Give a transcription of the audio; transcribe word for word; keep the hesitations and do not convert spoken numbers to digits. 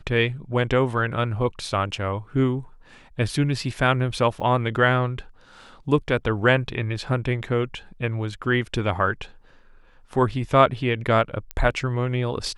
Quixote went over and unhooked Sancho, who, as soon as he found himself on the ground, looked at the rent in his hunting coat and was grieved to the heart, for he thought he had got a patrimonial estate